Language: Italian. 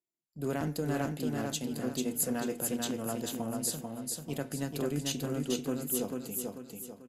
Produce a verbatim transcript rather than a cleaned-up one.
Durante una rapina al centro direzionale parigino La Défense, i rapinatori uccidono due poliziotti.